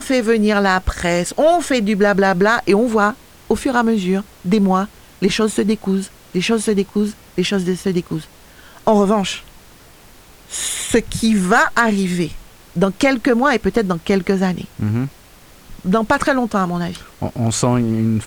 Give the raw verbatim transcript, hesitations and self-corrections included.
fait venir la presse, on fait du blablabla et on voit, au fur et à mesure des mois, les choses se décousent, les choses se décousent, les choses se décousent. En revanche, ce qui va arriver dans quelques mois et peut-être dans quelques années, mmh. dans pas très longtemps à mon avis. On, on sent une